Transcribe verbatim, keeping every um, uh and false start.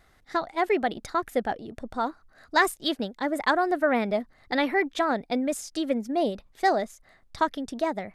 How everybody talks about you, Papa. Last evening I was out on the veranda, and I heard John and Miss Stevens' maid, Phyllis, talking together.